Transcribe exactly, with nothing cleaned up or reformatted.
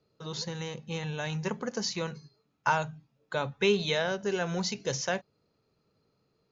en la interpretación a capella de la música sacra.